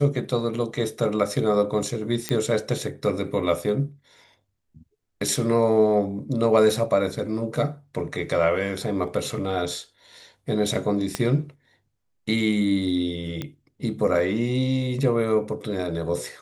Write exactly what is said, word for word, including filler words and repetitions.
que todo lo que está relacionado con servicios a este sector de población, eso no, no va a desaparecer nunca, porque cada vez hay más personas en esa condición y, y por ahí yo veo oportunidad de negocio.